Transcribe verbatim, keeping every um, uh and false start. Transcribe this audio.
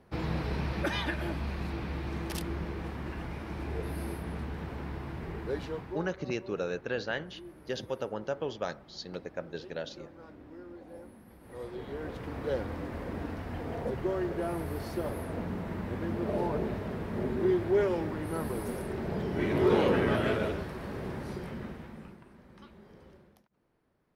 Una criatura de tres anys ja es pot aguantar pels bancs si no té cap desgràcia.